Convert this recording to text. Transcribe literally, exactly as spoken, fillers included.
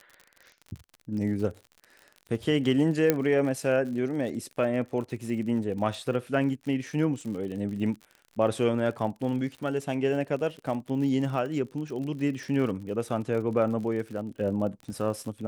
Ne güzel. Peki gelince buraya mesela diyorum ya İspanya, Portekiz'e gidince maçlara falan gitmeyi düşünüyor musun böyle ne bileyim Barcelona'ya Camp Nou'nun büyük ihtimalle sen gelene kadar Camp Nou'nun yeni hali yapılmış olur diye düşünüyorum. Ya da Santiago Bernabéu'ya falan Real Madrid'in sahasına falan